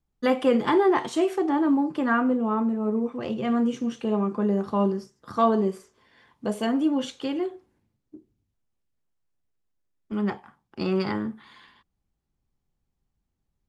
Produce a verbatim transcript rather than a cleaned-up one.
لكن انا لا شايفة ان انا ممكن اعمل واعمل واروح واجي، انا ما عنديش مشكلة مع كل ده خالص خالص. بس عندي مشكلة. لا يعني